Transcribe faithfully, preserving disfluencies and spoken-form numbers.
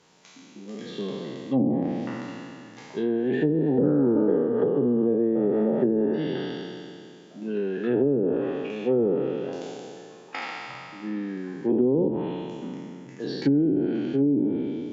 Ну, est-ce que